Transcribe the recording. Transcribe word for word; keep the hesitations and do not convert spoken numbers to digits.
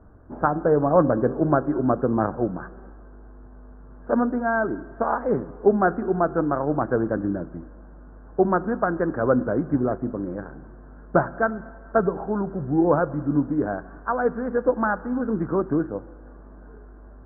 Santai mawon pancen ummati ummatun marhumah. Sementing ali, sahih ummati ummatun marhumah dawuh Kanjeng Nabi. Umat ini pancen gawan bayi diwelasi pangeran. Bahkan tadkhulu kubuha bidunubiha. Awake dhewe sesuk mati wis digodho dosa.